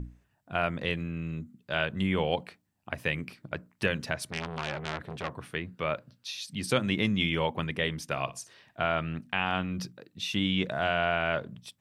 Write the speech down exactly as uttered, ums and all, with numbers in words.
um, in uh, New York, I think. I don't test me on my American geography, but you're certainly in New York when the game starts. Um, and she uh,